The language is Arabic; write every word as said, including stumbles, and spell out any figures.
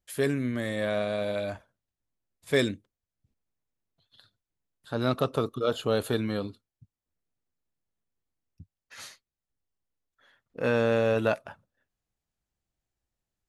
فيلم آه، فيلم. خلينا نكتر القراءات شوية. فيلم يلا. آه لا.